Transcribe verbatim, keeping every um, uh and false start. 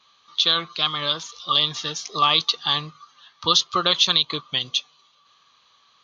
Feature cameras, lenses, light and post-production equipment.